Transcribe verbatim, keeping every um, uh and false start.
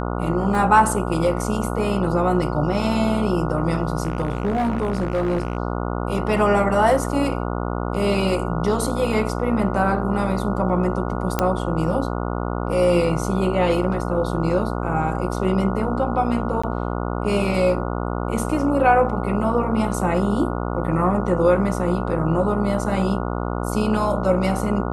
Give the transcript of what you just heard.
en una base que ya existe y nos daban de comer y dormíamos así todos juntos, entonces, eh, pero la verdad es que eh, yo sí llegué a experimentar alguna vez un campamento tipo Estados Unidos, eh, sí llegué a irme a Estados Unidos, a, experimenté un campamento que es que es muy raro porque no dormías ahí, porque normalmente duermes ahí, pero no dormías ahí, sino dormías en